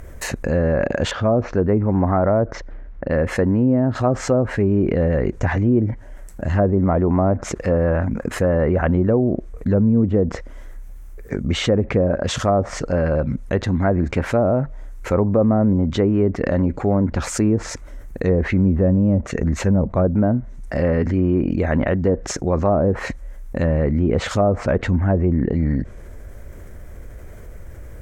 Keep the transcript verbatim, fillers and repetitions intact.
أشخاص لديهم مهارات فنية خاصة في تحليل هذه المعلومات. فيعني لو لم يوجد بالشركة أشخاص عندهم هذه الكفاءة، فربما من الجيد أن يكون تخصيص في ميزانية السنة القادمة يعني عدة وظائف لأشخاص عندهم هذه